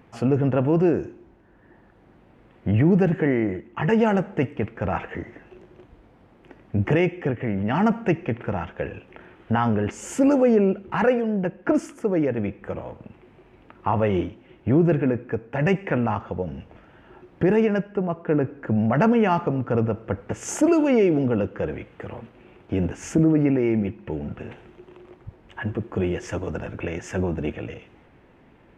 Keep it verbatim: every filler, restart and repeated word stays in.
சொல்லுகின்ற போது யூதர்கள் அடையாளத்தை கேட்கிறார்கள், கிரேக்கர்கள் ஞானத்தை கேட்கிறார்கள். நாங்கள் சிலுவையில் அறையுண்ட கிறிஸ்துவை அறிவிக்கிறோம். அவை யூதர்களுக்கு தடைக்கல்லாகவும் பிற இனத்து மக்களுக்கு மடமையாகவும் கருதப்பட்ட சிலுவையை உங்களுக்கு அறிவிக்கிறோம். இந்த சிலுவையிலே மீட்பு உண்டு. அன்புக்குரிய சகோதரர்களே, சகோதரிகளே,